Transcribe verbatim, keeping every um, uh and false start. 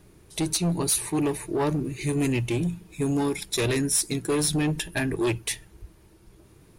Teaching was full of warm humanity, humour, challenge, encouragement and wit.